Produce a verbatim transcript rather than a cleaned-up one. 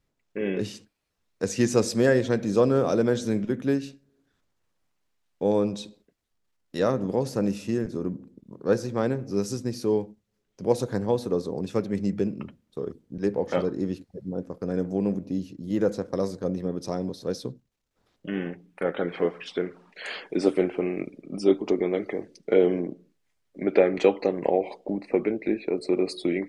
Mhm. Ich, es hier ist das Meer, hier scheint die Sonne, alle Menschen sind glücklich und ja, du brauchst da nicht viel. So, du, weißt du, ich meine? So, das ist nicht so, du brauchst doch kein Haus oder so und ich wollte mich nie binden. So, ich lebe auch schon Ja. seit Ewigkeiten einfach in einer Wohnung, die ich jederzeit verlassen kann, nicht mehr bezahlen muss, weißt du? Mhm. Ja, kann ich voll verstehen. Ist auf jeden Fall ein sehr guter Gedanke. Ähm, mit deinem Job dann auch gut verbindlich, also dass du irgendwie